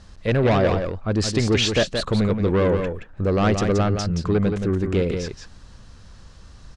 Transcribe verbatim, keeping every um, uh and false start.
In a while I distinguished steps coming up the road, and the light of a lantern glimmered through the gate.